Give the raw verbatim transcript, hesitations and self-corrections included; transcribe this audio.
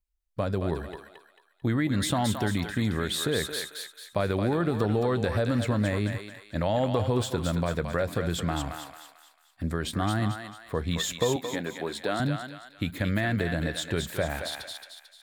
by the word. We read in Psalm thirty-three, verse six, "By the word of the Lord the heavens were made, and all the host of them by the breath of his mouth." And verse nine, "For he spoke, and it was done. He commanded, and it stood fast."